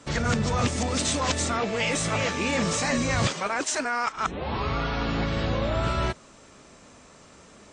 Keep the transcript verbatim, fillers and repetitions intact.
跟很多付出才会上瘾，三年不拉扯呢。